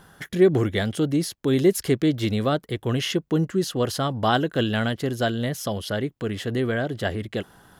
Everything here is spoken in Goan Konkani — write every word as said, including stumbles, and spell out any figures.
आंतरराष्ट्रीय भुरग्यांचो दीस पयलेच खेपे जिनिव्हांत एकुणीसशें पंचवीस वर्सा बाल कल्याणाचेर जाल्ले संवसारीक परिशदेवेळार जाहीर केल्लो.